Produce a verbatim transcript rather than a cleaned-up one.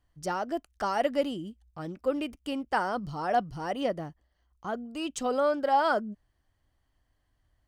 ಜಾಗದ್ ಕಾರಿಗರಿ ಅನ್ಕೊಂಡಿದ್ಕಿಂತಾ ಭಾಳ ಭಾರೀ ಅದ, ಅಗ್ದೀ ಛೊಲೋಂದ್ರ ಅಗ್ದೀ.